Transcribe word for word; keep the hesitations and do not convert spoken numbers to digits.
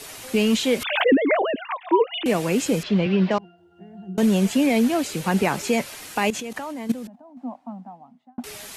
原因是有危险性的运动，很多年轻人又喜欢表现，把一些高难度的动作放到网上，